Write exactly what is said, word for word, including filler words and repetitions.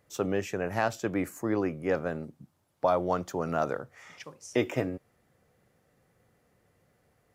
submission, it has to be freely given by one to another. Choice. It can